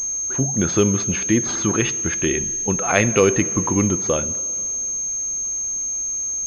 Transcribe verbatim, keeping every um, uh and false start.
Befugnisse müssen stets zu Recht bestehen und eindeutig begründet sein.